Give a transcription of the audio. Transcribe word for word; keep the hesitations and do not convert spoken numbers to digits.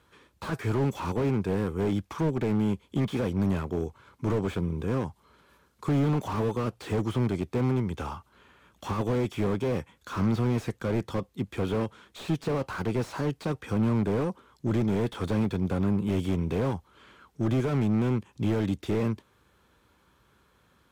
다 괴로운 과거인데 왜 이 프로그램이 인기가 있느냐고 물어보셨는데요. 그 이유는 과거가 재구성되기 때문입니다. 과거의 기억에 감성의 색깔이 덧입혀져 실제와 다르게 살짝 변형되어 우리 뇌에 저장이 된다는 얘기인데요. 우리가 믿는 리얼리티엔